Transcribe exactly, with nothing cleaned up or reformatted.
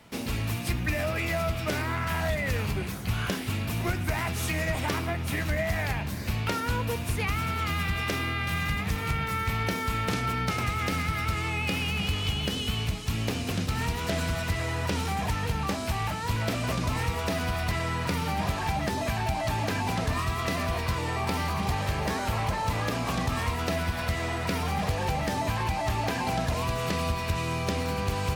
to blow your mind. But that shit happened to me all the time.